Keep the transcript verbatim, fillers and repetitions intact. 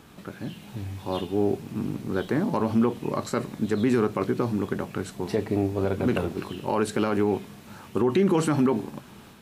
है और वो रहते हैं और हम लोग अक्सर जब भी ज़रूरत पड़ती है तो हम लोग के डॉक्टर इसको चेकिंग वगैरह करते हैं। बिल्कुल बिल्कुल। और इसके अलावा जो रूटीन कोर्स में हम लोग